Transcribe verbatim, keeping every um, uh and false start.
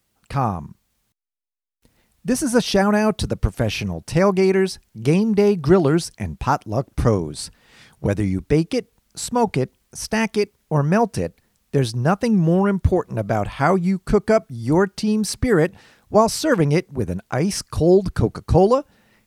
com. This is a shout out to the professional tailgaters, game day grillers, and potluck pros. Whether you bake it, smoke it, stack it, or melt it, there's nothing more important about how you cook up your team spirit while serving it with an ice-cold Coca-Cola,